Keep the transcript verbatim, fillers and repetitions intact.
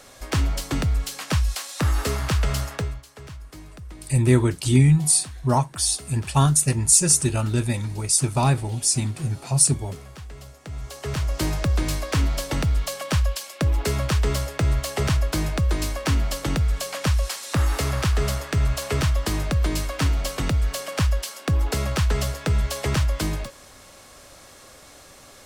And there were dunes, rocks, and plants that insisted on living where survival seemed impossible.